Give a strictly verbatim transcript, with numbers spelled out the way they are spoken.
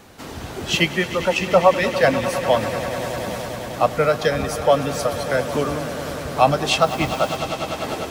শীঘ্রই প্রকাশিত হবে চ্যানেল স্পন্দন। আপনারা চ্যানেল স্পন্দন সাবস্ক্রাইব করুন, আমাদের সাথেই থাকুন।